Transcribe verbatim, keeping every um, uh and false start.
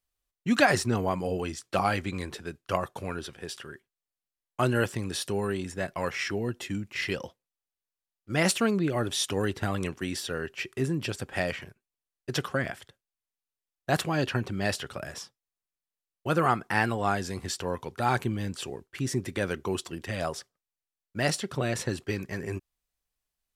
You guys know I'm always diving into the dark corners of history, unearthing the stories that are sure to chill. Mastering the art of storytelling and research isn't just a passion, it's a craft. That's why I turn to Masterclass. Whether I'm analyzing historical documents or piecing together ghostly tales, Masterclass has been an